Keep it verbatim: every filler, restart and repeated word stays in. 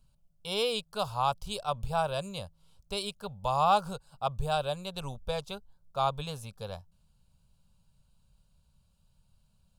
एह् इक हाथी अभयारण्य ते इक बाघ अभयारण्य दे रूपै च काबले-जिकर ऐ।